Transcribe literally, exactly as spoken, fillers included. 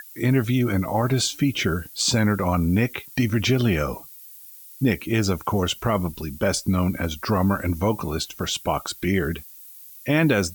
interview and artist feature centered on Nick DiVirgilio. Nick is, of course, probably best known as drummer and vocalist for Spock's Beard, and as